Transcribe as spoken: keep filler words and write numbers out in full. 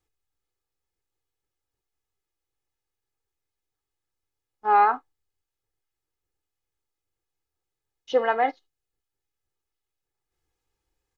हाँ। शिमला मिर्च।